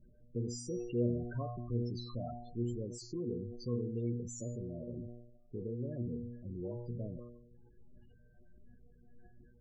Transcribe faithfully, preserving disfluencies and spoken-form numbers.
For the sixth ram caught the prince's craft, which went spooning, so they made a second island, where they landed and walked about.